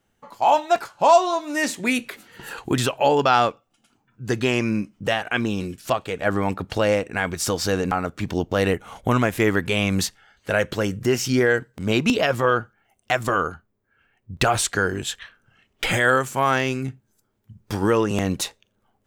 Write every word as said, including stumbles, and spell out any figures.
On the column this week, which is all about the game that, I mean, fuck it, everyone could play it, and I would still say that not enough people have played it. One of my favorite games that I played this year, maybe ever, ever, Duskers. Terrifying, brilliant,